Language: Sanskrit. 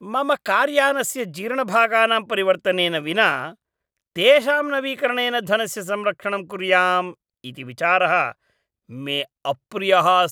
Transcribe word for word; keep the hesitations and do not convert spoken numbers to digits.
मम कार्यानस्य जीर्णभागानां परिवर्तनेन विना तेषां नवीकरणेन धनस्य संरक्षणं कुर्याम् इति विचारः मे अप्रियः अस्ति।